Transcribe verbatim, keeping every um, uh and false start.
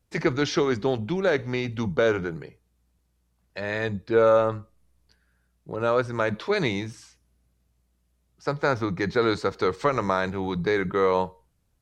Think of the show is don't do like me, do better than me. And uh, when I was in my twenties, sometimes I would get jealous after a friend of mine who would date a girl